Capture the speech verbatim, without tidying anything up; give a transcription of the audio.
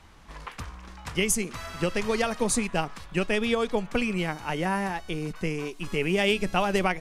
Jaycee, yo tengo ya las cositas. Yo te vi hoy con Plinia allá este, y te vi ahí que estabas de vacaciones.